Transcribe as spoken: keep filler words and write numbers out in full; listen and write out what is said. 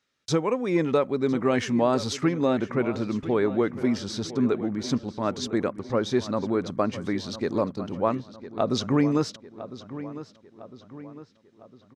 So what have we ended up with immigration-wise? A streamlined accredited employer work visa system that will be simplified to speed up the process. In other words, a bunch of visas get lumped into one. Uh, there's a green list.